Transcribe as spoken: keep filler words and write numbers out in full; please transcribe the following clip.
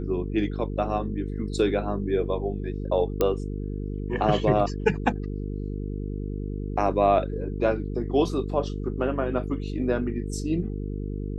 So, Helikopter haben wir, Flugzeuge haben wir, warum nicht auch das? Aber, aber der, der große Fortschritt wird meiner Meinung nach wirklich in der Medizin